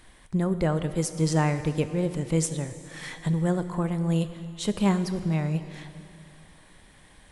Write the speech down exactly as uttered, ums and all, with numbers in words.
no doubt of his desire to get rid of the visitor, and Will accordingly shook hands with Mary